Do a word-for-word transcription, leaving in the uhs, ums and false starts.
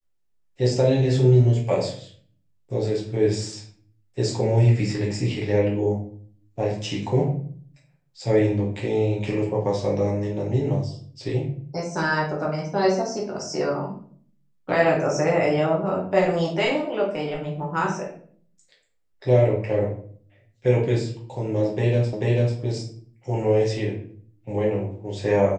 están en esos mismos pasos. Entonces, pues es como difícil exigirle algo al chico sabiendo que, que los papás andan en las mismas, ¿sí? Exacto, también está esa situación. Claro, entonces ellos permiten lo que ellos mismos hacen. Claro, claro. Pero pues con más veras, pues uno decir, bueno, o sea,